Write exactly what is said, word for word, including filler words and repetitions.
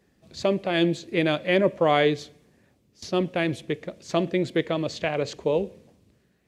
Sometimes in an enterprise, sometimes beca- some things become a status quo.